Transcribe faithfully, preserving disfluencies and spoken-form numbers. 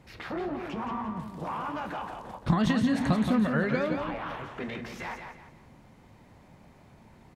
Proved wrong long ago. Consciousness comes from Ergo? I've been exact.